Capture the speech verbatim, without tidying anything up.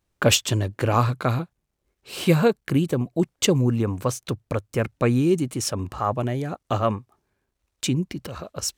कश्चन ग्राहकः ह्यः क्रीतं उच्चमूल्यं वस्तु प्रत्यर्पयेदिति सम्भावनया अहं चिन्तितः अस्मि।